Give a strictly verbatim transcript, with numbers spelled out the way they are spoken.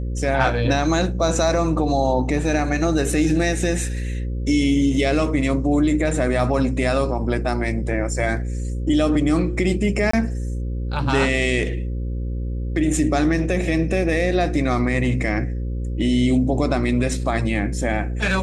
O sea, nada más pasaron como, ¿qué será? Menos de seis meses y ya la opinión pública se había volteado completamente. O sea, y la opinión crítica Ajá. de principalmente gente de Latinoamérica y un poco también de España. O sea, pero